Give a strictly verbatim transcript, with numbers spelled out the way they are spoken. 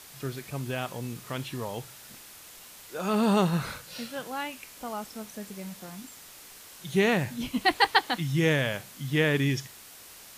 after as it comes out on Crunchyroll. Uh, Is it like the last two episodes of Game of Thrones? Yeah. Yeah. yeah. Yeah, it is.